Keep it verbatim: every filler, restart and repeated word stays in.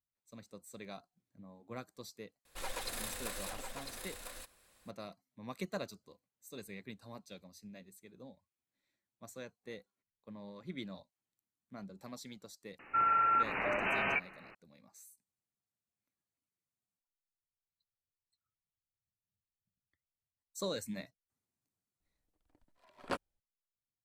その一つ、それがあの娯楽としてストレスを発散して、また、まあ、負けたらちょっとストレスが逆に溜まっちゃうかもしれないですけれども、まあ、そうやってこの日々のなんだろう楽しみとしてこれは一ついいんじゃないかなと思います。そうですね。